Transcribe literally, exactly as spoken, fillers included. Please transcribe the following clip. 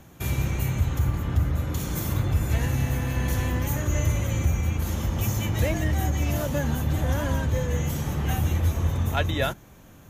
Adia